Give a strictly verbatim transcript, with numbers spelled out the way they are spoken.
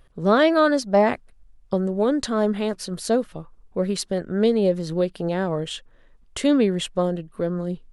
Lying on his back on the one-time handsome sofa, where he spent many of his waking hours, Toomey responded grimly,